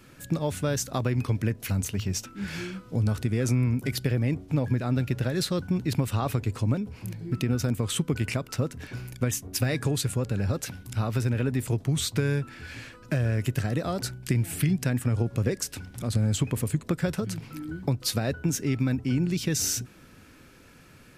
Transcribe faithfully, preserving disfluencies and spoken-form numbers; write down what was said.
aufweist, aber eben komplett pflanzlich ist. Mhm. Und nach diversen Experimenten, auch mit anderen Getreidesorten, ist man auf Hafer gekommen, mhm. mit dem das einfach super geklappt hat, weil es zwei große Vorteile hat. Hafer ist eine relativ robuste äh, Getreideart, die in vielen Teilen von Europa wächst, also eine super Verfügbarkeit hat. Mhm. Und zweitens eben ein ähnliches